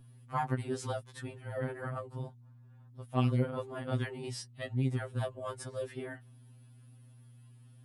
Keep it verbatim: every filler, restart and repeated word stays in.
Property is left between her and her uncle, the father of my other niece, and neither of them want to live here.